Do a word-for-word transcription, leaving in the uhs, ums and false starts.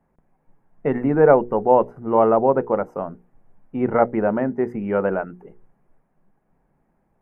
El líder Autobot lo alabó de corazón, y rápidamente siguió adelante.